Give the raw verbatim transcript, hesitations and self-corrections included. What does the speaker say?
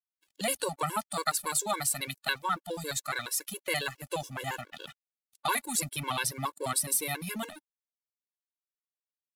Lehtiukon hattua kasvaa Suomessa nimittäin vain Pohjois-Karjalassa Kiteellä ja Tohmajärvellä. Aikuisen kimmalaisen maku on sen sijaan hieman